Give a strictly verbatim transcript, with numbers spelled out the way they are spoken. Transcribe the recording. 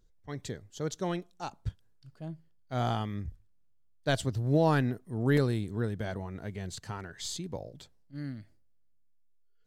zero point two. So it's going up. Okay. Um, that's with one really, really bad one against Connor Siebold. Mm.